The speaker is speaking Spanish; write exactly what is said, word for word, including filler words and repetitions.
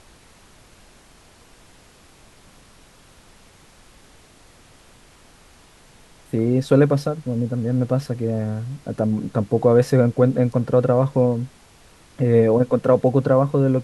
Sí, suele pasar, pues, a mí también me pasa que eh, tam- tampoco a veces he encuent- he encontrado trabajo, eh, o he encontrado poco trabajo de lo